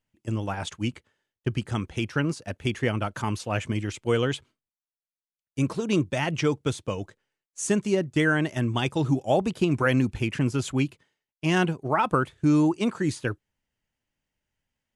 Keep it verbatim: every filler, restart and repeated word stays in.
in the last week to become patrons at patreon.com slash major spoilers, including Bad Joke Bespoke, Cynthia, Darren, and Michael, who all became brand new patrons this week, and Robert, who increased their